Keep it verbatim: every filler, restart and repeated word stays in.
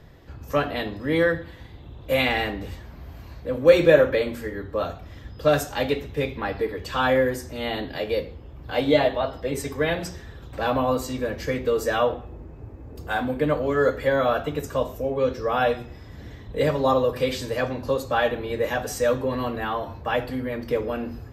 front and rear, and a way better bang for your buck. Plus, I get to pick my bigger tires, and I get, I, yeah, I bought the basic rims, but I'm obviously gonna trade those out. Um, we're gonna order a pair of, I think it's called Four Wheel Drive. They have a lot of locations. They have one close by to me. They have a sale going on now. Buy three rims, get one